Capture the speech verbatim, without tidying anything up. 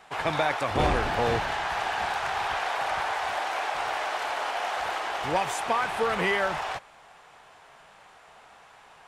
Come back to haunt her, Cole. Rough spot for him here.